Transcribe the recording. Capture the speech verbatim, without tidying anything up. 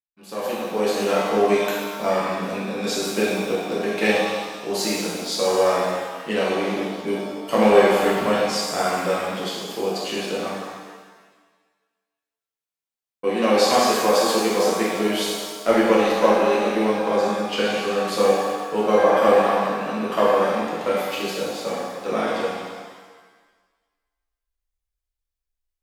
So I think the boys do that all week, um, and, and this has been the, the big game all season. So uh, you know, we we'll come away with three points, and um, just look forward to Tuesday night. Well, you know, it's massive for us. This will give us a big boost. Everybody's probably everyone was in the change room, so we'll go back home now and recover and prepare for Tuesday. So delighted.